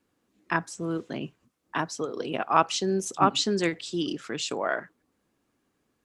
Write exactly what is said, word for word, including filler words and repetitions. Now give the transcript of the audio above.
Absolutely. Absolutely, yeah, options Mhm. options are key for sure.